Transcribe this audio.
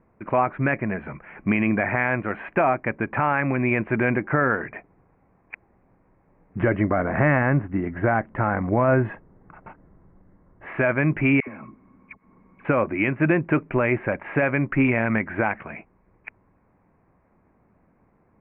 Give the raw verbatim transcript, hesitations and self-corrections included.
the clock's mechanism, meaning the hands are stuck at the time when the incident occurred. Judging by the hands, the exact time was seven p m So the incident took place at seven p m exactly.